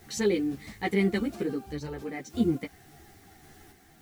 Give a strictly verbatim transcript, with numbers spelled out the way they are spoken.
excel·lent a trenta-vuit productes elaborats íntegrament.